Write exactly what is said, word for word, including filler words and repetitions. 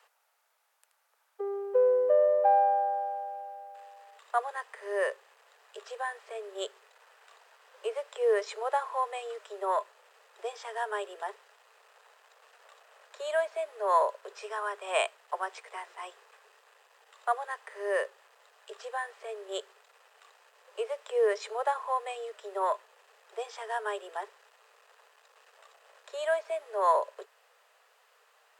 まもなくいちばん線に伊豆急下田方面行きの電車が参ります。黄色い線の内側でお待ちください。まもなくいちばん線に伊豆急下田方面行きの電車が参ります。黄色い線の